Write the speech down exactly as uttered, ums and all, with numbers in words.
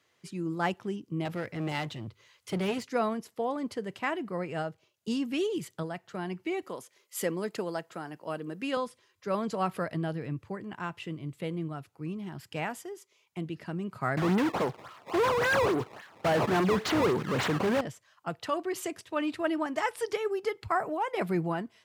you likely never imagined. Today's drones fall into the category of E Vs, electronic vehicles. Similar to electronic automobiles, drones offer another important option in fending off greenhouse gases and becoming carbon neutral. Who knew? Buzz number two. Listen to this. October sixth, twenty twenty-one. That's the day we did part one, everyone.